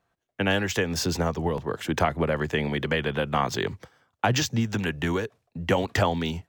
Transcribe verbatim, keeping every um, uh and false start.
and I understand this isn't how the world works. We talk about everything and we debate it ad nauseum. I just need them to do it. Don't tell me